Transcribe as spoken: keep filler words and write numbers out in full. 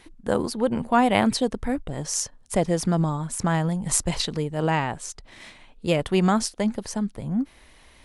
"Those wouldn't quite answer the purpose," said his mamma, smiling, "especially the last. Yet we must think of something."